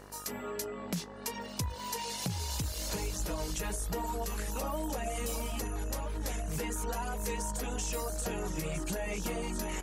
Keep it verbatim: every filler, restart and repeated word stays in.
Please don't just walk away. This life is too short to be playing